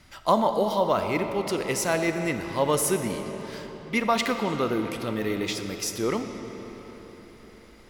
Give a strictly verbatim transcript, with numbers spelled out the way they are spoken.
Ama o hava Harry Potter eserlerinin havası değil. Bir başka konuda da Ülkü Tamer'i eleştirmek istiyorum.